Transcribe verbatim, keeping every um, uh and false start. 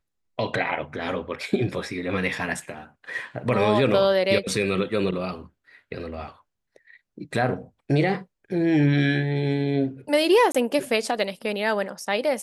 Oh, claro, claro, porque es imposible manejar hasta... Bueno, no, No, yo todo no, yo, derecho. sí, no, lo- yo no lo hago, yo no lo hago. Y claro, mira, mm, ¿Me dirías en qué fecha tenés que venir a Buenos Aires?